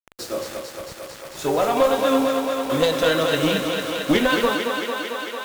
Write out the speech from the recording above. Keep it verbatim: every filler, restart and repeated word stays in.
So what I'm gonna do, we're gonna turn up the heat. We're not gonna